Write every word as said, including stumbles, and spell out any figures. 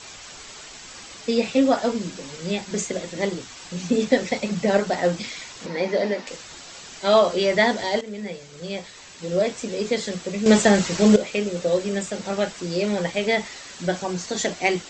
هي حلوه قوي يعني، هي بس بقت غاليه هي بقت ضربه قوي. انا عايزه اقول لك اه هي دهب اقل منها يعني. هي دلوقتي بقيتي عشان تروحي مثلا في فندق حلو وتقعدي مثلا اربع ايام ولا حاجه ب خمستاشر الف